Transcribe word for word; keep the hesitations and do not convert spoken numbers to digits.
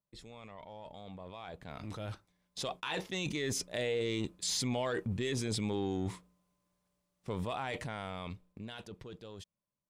One are all owned by Viacom. Okay. So I think it's a smart business move for Viacom not to put those